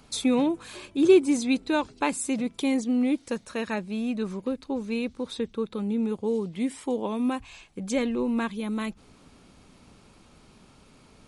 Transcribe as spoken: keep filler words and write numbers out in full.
Il est dix-huit heures passées de quinze minutes. Très ravi de vous retrouver pour ce autre numéro du Forum Diallo Mariama.